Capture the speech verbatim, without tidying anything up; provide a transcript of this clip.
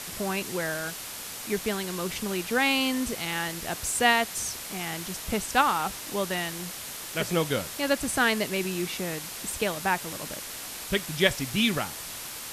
point where you're feeling emotionally drained and upset and just pissed off, well then... That's no good. Yeah, that's a sign that maybe you should scale it back a little bit. Take the Jesse D route.